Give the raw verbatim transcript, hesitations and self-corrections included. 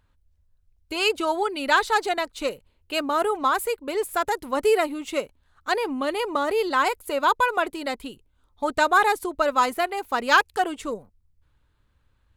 તે જોવું નિરાશાજનક છે કે મારું માસિક બિલ સતત વધી રહ્યું છે, અને મને મારી લાયક સેવા પણ મળતી નથી. હું તમારા સુપરવાઇઝરને ફરિયાદ કરું છું.